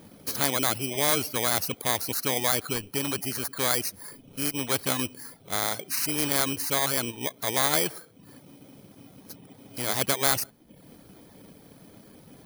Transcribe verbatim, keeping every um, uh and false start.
time or not he was the last apostle still alive who had been with Jesus Christ, eaten with him, uh, seen him, saw him alive. You know, had that last